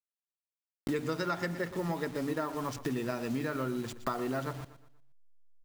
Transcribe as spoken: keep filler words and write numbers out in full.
Y entonces la gente es como que te mira con hostilidad, de mira los espabilados.